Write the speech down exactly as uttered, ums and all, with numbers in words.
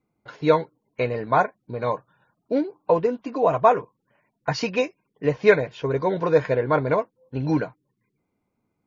acción en el Mar Menor. Un auténtico varapalo. Así que, lecciones sobre cómo proteger el Mar Menor, ninguna.